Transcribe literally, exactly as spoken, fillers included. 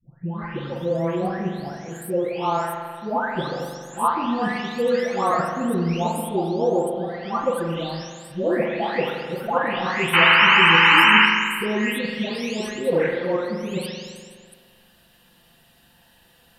Multiple episodes are flexible. Often episodes are assuming multiple roles or competent them. Very effective. If one actor is using the students, they're using many more peers or keeping it